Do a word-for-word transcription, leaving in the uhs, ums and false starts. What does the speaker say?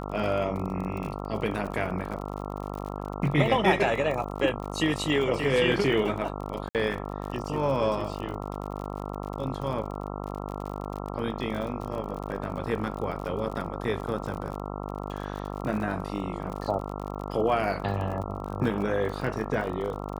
เอ่อเอาเป็นทางการไหมครับไม่ต้องทางการก็ได้ครับเป็นชิลชิลชิลชิลนะครับโอเคก็ต้นชอบเอาจริงๆแล้วต้นชอบแบบไปต่างประเทศมากกว่าแต่ว่าต่างประเทศก็จะแบบนานๆทีครับเพราะว่าหนึ่งเลยค่าใช้จ่ายเยอะ